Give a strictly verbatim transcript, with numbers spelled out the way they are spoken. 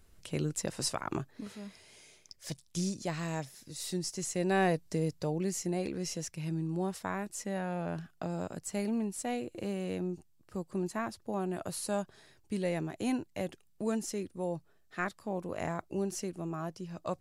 kaldet til at forsvare mig. Hvorfor? Fordi jeg har, synes, det sender et øh, dårligt signal, hvis jeg skal have min mor og far til at, at, at tale min sag øh, på kommentarsporene, og så bilder jeg mig ind, at uanset hvor hardcore du er, uanset hvor meget de har